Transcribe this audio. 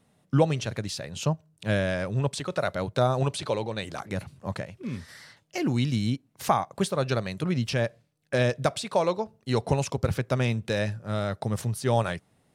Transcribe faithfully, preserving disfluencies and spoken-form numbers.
l'uomo in cerca di senso, eh, uno psicoterapeuta, uno psicologo nei lager, ok? Mm. E lui lì fa questo ragionamento, lui dice, eh, da psicologo io conosco perfettamente eh, come funziona il